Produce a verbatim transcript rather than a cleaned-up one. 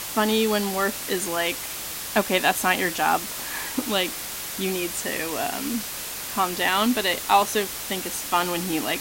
funny when Worf is like, okay, that's not your job. Like, you need to um, calm down. But I also think it's fun when he, like,